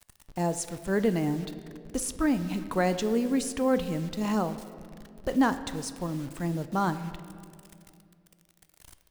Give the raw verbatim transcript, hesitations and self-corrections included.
As for Ferdinand, the spring had gradually restored him to health, but not to his former frame of mind.